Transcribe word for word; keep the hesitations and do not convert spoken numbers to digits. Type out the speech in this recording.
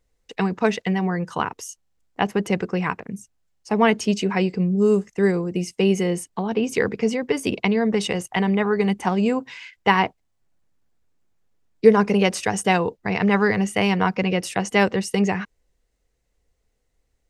and we push, and then we're in collapse. That's what typically happens. So I want to teach you how you can move through these phases a lot easier because you're busy and you're ambitious. And I'm never going to tell you that you're not going to get stressed out, right? I'm never going to say I'm not going to get stressed out. There's things that